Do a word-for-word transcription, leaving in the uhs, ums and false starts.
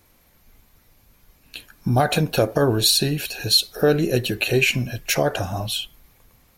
Martin Tupper received his early education at Charterhouse.